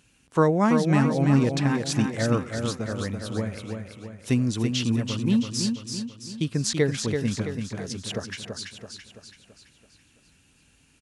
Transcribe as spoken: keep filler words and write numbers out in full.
For a wise man only attacks the errors that are in his way. Things which he never meets, he can scarcely think of as obstructions.